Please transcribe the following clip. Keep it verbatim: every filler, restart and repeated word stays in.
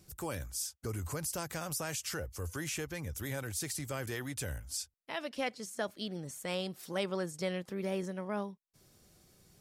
Quince. Go to quince.com slash trip for free shipping and three sixty-five day returns. Ever catch yourself eating the same flavorless dinner three days in a row?